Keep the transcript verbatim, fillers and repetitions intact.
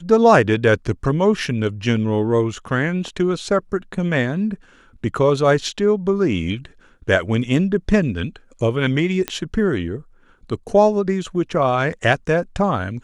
delighted at the promotion of General Rosecrans to a separate command, because I still believed that when independent of an immediate superior, the qualities which I, at that time,